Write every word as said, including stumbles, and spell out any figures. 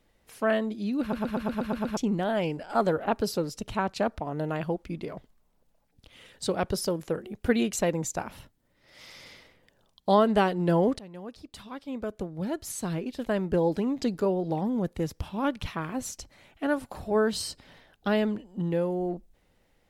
Friend, you have fifty-nine other episodes to catch up on, and I hope you do. So episode thirty, pretty exciting stuff. On that note, I know I keep talking about the website that I'm building to go along with this podcast. And of course, I am no